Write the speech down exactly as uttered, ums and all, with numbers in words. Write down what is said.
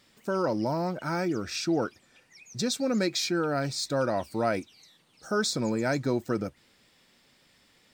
Prefer a long eye or short? Just want to make sure I start off right. Personally, I go for the